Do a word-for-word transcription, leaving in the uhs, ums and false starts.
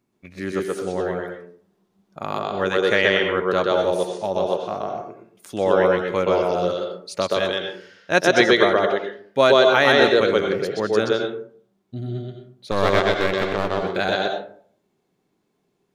do the flooring, uh, where they came and ripped up all the, all the uh, flooring and put all the stuff in. That's, That's a bigger, bigger project. project. But, but I ended up putting the baseboards in. in. Mm-hmm. So I got to come up with that.